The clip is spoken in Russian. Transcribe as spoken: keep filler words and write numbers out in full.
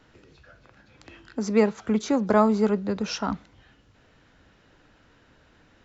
сбер включи в браузере для душа